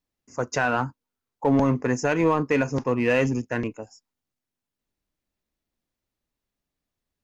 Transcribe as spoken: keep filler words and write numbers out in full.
fachada como empresario ante las autoridades británicas.